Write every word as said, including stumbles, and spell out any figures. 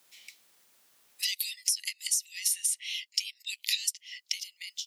Willkommen zu M S Voices, dem Podcast, der den Menschen